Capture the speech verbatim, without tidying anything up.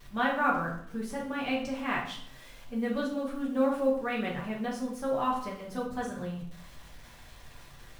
My Robert, who set my egg to hatch, in the bosom of whose Norfolk raiment I have nestled so often and so pleasantly.